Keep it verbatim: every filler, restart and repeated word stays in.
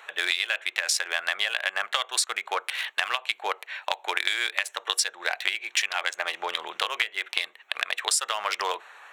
életvitelszerűen nem, jel- nem tartózkodik ott, nem lakik ott, akkor ő ezt a procedúrát végigcsinálva, ez nem egy bonyolult dolog egyébként, meg nem egy hosszadalmas dolog,